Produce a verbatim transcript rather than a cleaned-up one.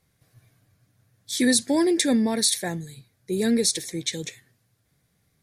He was born into a modest family, the youngest of three children.